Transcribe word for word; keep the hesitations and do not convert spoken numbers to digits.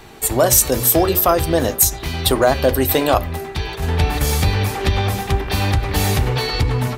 Less than forty-five minutes to wrap everything up.